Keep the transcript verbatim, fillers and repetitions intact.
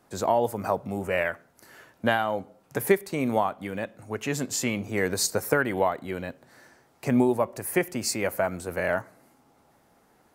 because all of them help move air. Now, the fifteen watt unit, which isn't seen here, this is the thirty watt unit, can move up to fifty C F Ms of air.